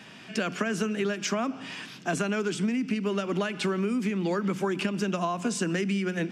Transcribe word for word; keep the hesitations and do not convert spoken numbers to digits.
Uh, President-elect Trump, as I know there's many people that would like to remove him, Lord, before he comes into office, and maybe even